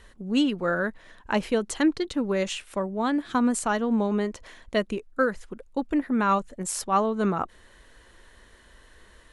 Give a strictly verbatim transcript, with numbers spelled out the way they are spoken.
we were, I feel tempted to wish for one homicidal moment that the earth would open her mouth and swallow them up.